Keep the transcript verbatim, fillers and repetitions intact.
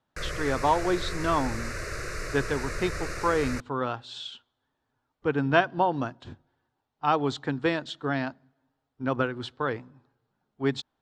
I've always known that there were people praying for us. But in that moment, I was convinced, Grant, nobody was praying. We'd